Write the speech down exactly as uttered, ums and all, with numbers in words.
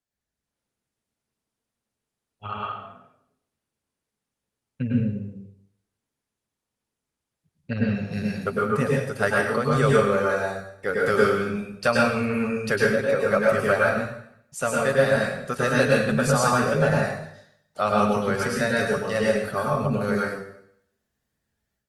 Ờ. Ừm. Ừm, ừm, đúng, đúng thiệt. Tôi thấy cũng có nhiều người là, kiểu, từ trong trường đấy, kiểu, gặp thiệp vàng ấy, xong cái là tôi thấy là nếu mà soi giữa là, ờ, một người sinh ra từ một gia đình khó, một người